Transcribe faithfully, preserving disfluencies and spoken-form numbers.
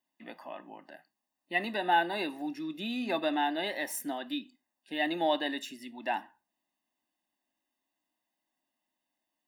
به کار برده، یعنی به معنای وجودی یا به معنای اسنادی که یعنی معادل چیزی بودن.